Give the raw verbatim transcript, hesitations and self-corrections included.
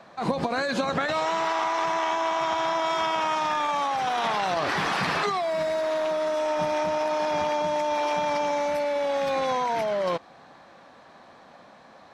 Para eso la pegó.